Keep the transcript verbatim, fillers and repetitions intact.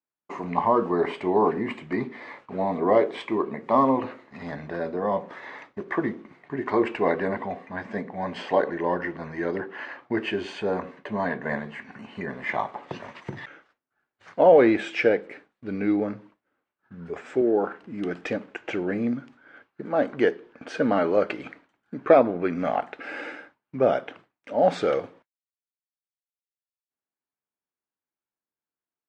from the hardware store, or used to be. The one on the right is Stuart McDonald, and uh, they're all they're pretty pretty close to identical. I think one's slightly larger than the other, which is uh, to my advantage here in the shop. So always check the new one before you attempt to ream. You might get semi-lucky, probably not, but also